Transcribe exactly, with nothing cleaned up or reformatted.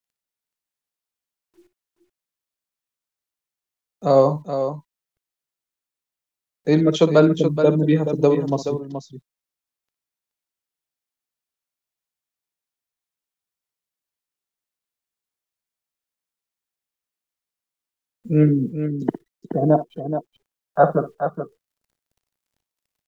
اه اه. ايه الماتشات ايه بقى اللي انت الماتشات بقى اللي مهتم انت بيها في مهتم الدوري بيها في المصري؟ الدوري المصري؟ امم. امم. يعني يعني. قفلت. قفلت.